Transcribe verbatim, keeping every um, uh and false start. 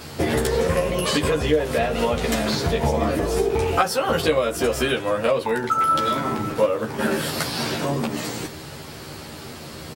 Because you had bad luck and had sticks on it. I still don't understand why that C L C didn't work. That was weird. Yeah. Whatever.